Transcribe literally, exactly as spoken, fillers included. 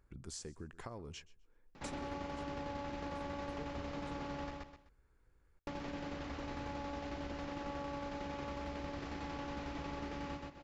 the Sacred College.